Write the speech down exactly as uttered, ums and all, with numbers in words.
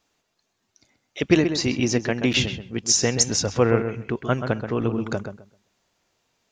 Epilepsy is a condition which sends the sufferer into uncontrollable confusion.